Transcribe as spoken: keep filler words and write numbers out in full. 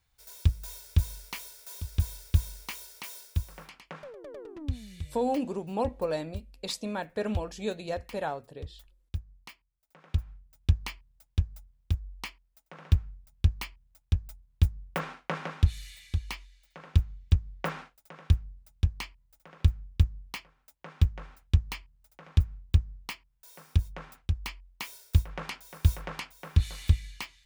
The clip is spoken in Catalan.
Fou un grup molt polèmic, estimat per molts i odiat per altres.